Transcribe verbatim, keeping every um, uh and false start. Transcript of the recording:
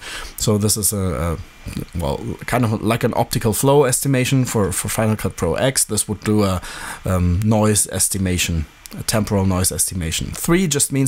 So this is a, a well, kind of like an optical flow estimation for, for Final Cut Pro X. This would do a um, noise estimation, a temporal noise estimation. Three just means